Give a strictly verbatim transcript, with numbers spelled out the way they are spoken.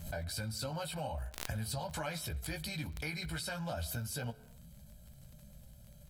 and so much more. And it's all priced at fifty to eighty percent less than similar.